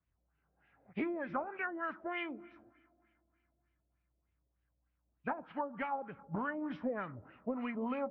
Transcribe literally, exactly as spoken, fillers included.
He was under refuge. That's where God brings him when we live